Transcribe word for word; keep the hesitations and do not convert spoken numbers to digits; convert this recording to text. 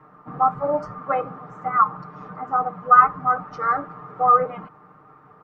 muffled, waiting sound, and saw the black mark jerk forward and